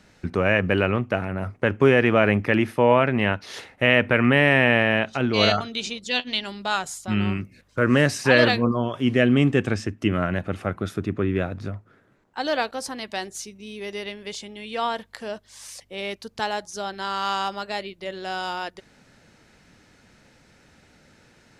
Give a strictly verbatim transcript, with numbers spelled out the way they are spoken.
È bella lontana, per poi arrivare in California. Eh, per me, E allora, undici giorni non mm, bastano. per me Allora, servono idealmente tre settimane per fare questo tipo di viaggio. allora cosa ne pensi di vedere invece New York e tutta la zona magari del,